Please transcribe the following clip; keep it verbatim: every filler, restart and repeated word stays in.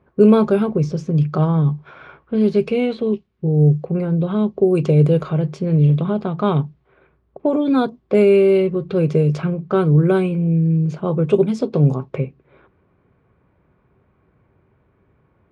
음악을 하고 있었으니까. 그래서 이제 계속 뭐 공연도 하고 이제 애들 가르치는 일도 하다가 코로나 때부터 이제 잠깐 온라인 사업을 조금 했었던 것 같아.